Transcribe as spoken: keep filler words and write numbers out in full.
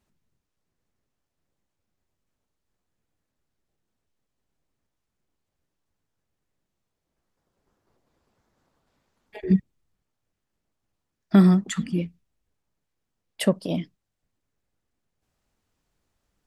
Hı hı, çok iyi. Çok iyi.